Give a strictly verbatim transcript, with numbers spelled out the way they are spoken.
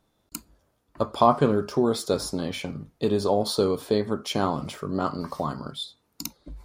A popular tourist destination, it is also a favorite challenge for mountain climbers.